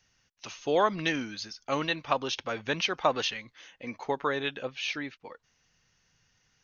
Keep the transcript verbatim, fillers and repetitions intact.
The Forum News is owned and published by Venture Publishing, Incorporated of Shreveport.